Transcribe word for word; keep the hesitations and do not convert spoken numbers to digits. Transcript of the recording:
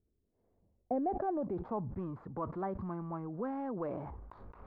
Emeka no dey chop beans but like moi moi well well.